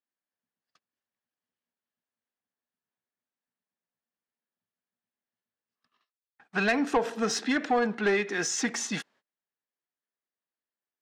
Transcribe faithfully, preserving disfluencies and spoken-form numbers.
The length of the spear point blade is sixty.